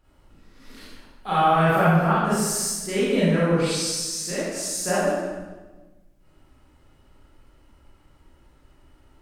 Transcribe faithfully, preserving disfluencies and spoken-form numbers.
Uh, if I'm not mistaken, there were six, seven?